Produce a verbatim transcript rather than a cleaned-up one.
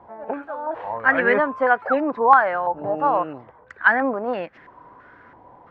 아니 왜냐면 제가 그림 좋아해요. 그래서 음. 아는 분이